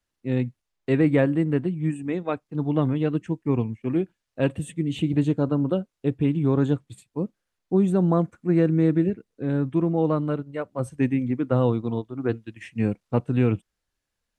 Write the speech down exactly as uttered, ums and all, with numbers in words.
E, eve geldiğinde de yüzmeye vaktini bulamıyor ya da çok yorulmuş oluyor. Ertesi gün işe gidecek adamı da epeyli yoracak bir spor. O yüzden mantıklı gelmeyebilir. E, durumu olanların yapması dediğin gibi daha uygun olduğunu ben de düşünüyorum. Katılıyorum.